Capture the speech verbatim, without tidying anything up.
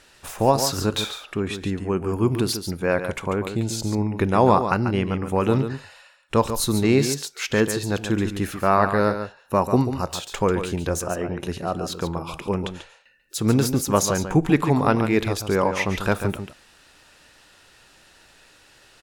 Fortschritt durch die wohl berühmtesten Werke Tolkiens nun genauer annehmen wollen, doch zunächst stellt sich natürlich die Frage, warum hat Tolkien das eigentlich alles gemacht? Und zumindest was sein Publikum angeht, hast du ja auch schon treffend